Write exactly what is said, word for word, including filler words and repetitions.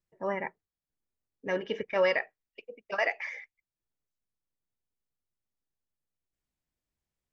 كوارع. لو ليكي في الكوارع، ليكي في الكوارع.